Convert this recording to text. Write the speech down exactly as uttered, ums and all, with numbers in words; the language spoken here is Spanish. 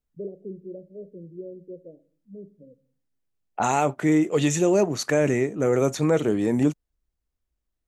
de la cultura afrodescendiente, o sea, muy chévere. Ah, ok. Oye, sí la voy a buscar, ¿eh? La verdad suena re bien. Y